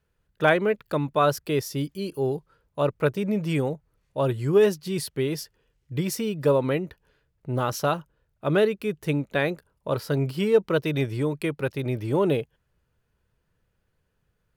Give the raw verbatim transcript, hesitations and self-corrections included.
climate compass के CEO और प्रतिनिधियों और USG space, DC government, NASA, अमेरिकी थिंक टैंक और संघीय प्रतिनिधियों के प्रतिनिधियों ने